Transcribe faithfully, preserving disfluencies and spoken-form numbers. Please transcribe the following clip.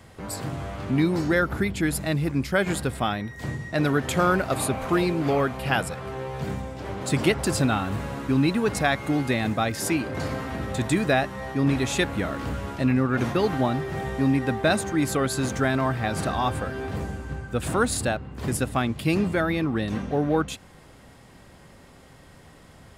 new rare creatures and hidden treasures to find, and the return of Supreme Lord Kazakh. To get to Tanaan, you'll need to attack Gul'dan by sea. To do that, you'll need a shipyard, and in order to build one, you'll need the best resources Draenor has to offer. The first step is to find King Varian Wrynn or War Chief.